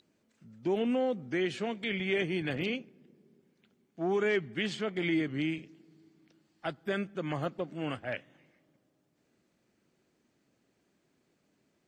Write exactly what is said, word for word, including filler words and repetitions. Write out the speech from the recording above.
दोनों देशों के लिए ही नहीं, पूरे विश्व के लिए भी अत्यंत महत्वपूर्ण है।